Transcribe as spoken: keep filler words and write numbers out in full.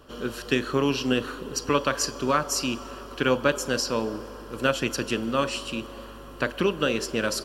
w tych różnych splotach sytuacji, które obecne są w naszej codzienności. Tak trudno jest nieraz